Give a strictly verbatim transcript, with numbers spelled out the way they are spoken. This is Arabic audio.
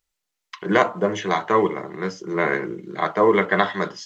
لا ده مش العتاولة، الناس لا، العتاولة كان أحمد